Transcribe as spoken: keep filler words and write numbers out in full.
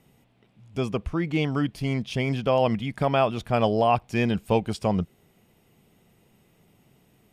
Does the pregame routine change at all? I mean, do you come out just kind of locked in and focused on the